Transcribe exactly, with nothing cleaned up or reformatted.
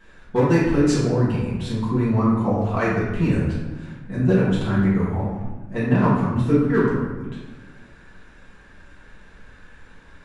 Well, they played some more games, including one called Hide the Peanut, and then it was time to go home. And now comes the beer prelude.